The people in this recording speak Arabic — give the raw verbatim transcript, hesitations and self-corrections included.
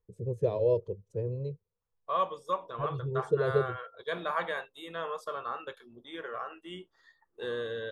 مش هيكون في عواقب، فاهمني؟ اه بالظبط يا محدش معلم، ده بيبص احنا لها كده. اقل حاجه عندنا مثلا عندك المدير عندي، آه،